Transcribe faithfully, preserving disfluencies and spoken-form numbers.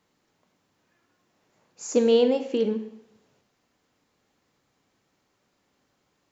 семейный фильм